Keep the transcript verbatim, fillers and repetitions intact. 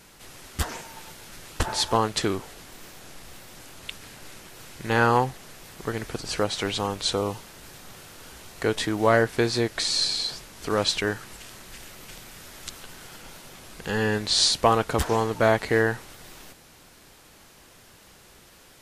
Spawn two. Now we're going to put the thrusters on, so go to wire physics, thruster, and spawn a couple on the back here.